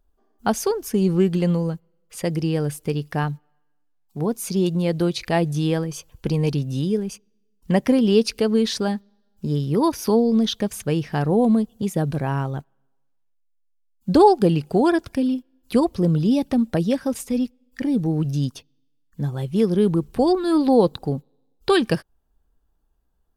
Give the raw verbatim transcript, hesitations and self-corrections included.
А солнце и выглянуло, согрело старика. Вот средняя дочка оделась, принарядилась, на крылечко вышла, ее солнышко в свои хоромы и забрало. Долго ли, коротко ли, теплым летом поехал старик рыбу удить. Наловил рыбы полную лодку, только